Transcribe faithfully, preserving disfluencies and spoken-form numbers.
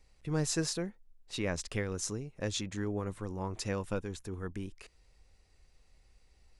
"You my sister?" she asked carelessly as she drew one of her long tail feathers through her beak.